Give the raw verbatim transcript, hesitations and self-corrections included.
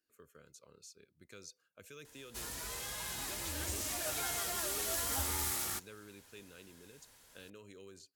for friends, honestly, because I feel like Theo did. He's never really played ninety minutes, and I know he always